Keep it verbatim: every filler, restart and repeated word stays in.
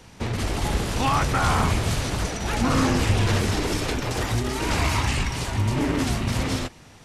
Ладно!